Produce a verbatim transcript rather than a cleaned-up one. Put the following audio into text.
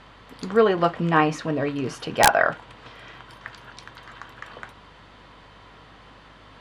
really look nice when they're used together.